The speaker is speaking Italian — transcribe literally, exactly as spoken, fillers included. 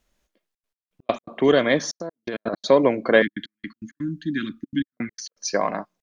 La fattura emessa genera solo un credito nei confronti della pubblica amministrazione.